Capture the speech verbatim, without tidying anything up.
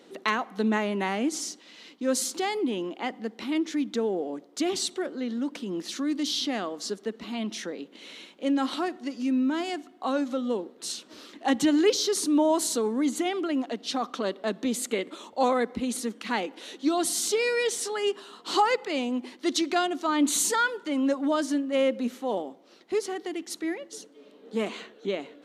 Out the mayonnaise. You're standing at the pantry door, desperately looking through the shelves of the pantry in the hope that you may have overlooked a delicious morsel resembling a chocolate, a biscuit, or a piece of cake. You're seriously hoping that you're going to find something that wasn't there before. Who's had that experience? Yeah, yeah.